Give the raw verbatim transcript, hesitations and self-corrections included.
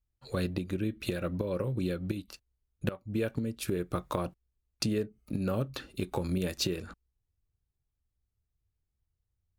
wa i digri pyera aboro wiya abic, dok biak me cwer pa kot tye not i kom mia acel.